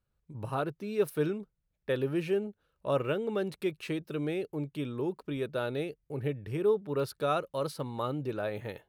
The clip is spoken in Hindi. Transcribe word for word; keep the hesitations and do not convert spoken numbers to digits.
भारतीय फ़िल्म, टेलीविज़न और रंगमंच के क्षेत्र में उनकी लोकप्रियता ने उन्हें ढेरों पुरस्कार और सम्मान दिलाए हैं।